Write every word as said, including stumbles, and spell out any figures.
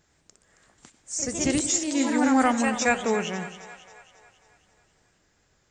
Сатирический юмор Амунча тоже.